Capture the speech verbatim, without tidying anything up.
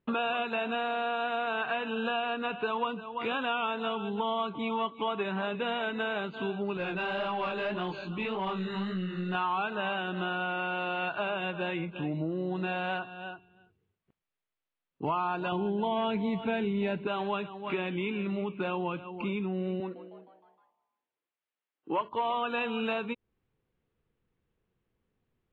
ما لنا ألا نتوكل على الله وقد هدانا سبلنا ولنصبرن على ما آذيتمونا وعلى الله فليتوكل المتوكلون. وقال الذي